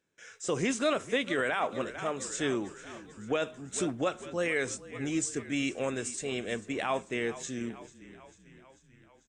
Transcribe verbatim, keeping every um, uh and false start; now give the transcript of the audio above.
So he's going to figure it out when it comes to what to what players needs to be on this team and be out there to